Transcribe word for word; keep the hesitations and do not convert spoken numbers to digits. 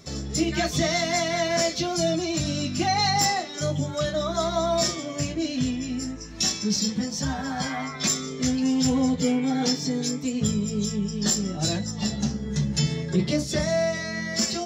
¿Y qué has hecho de mí? Que no puedo vivir sin pensar un minuto más en ti. ¿Y qué has hecho